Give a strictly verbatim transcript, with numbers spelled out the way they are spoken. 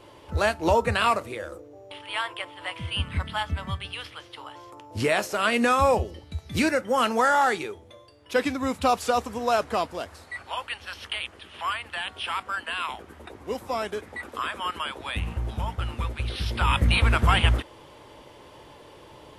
Let Logan out of here. If Leon gets the vaccine, her plasma will be useless to us. Yes, I know. Unit one, where are you? Checking the rooftop south of the lab complex. Logan's escaped. Find that chopper now. We'll find it. I'm on my way. Logan will be stopped, even if I have to...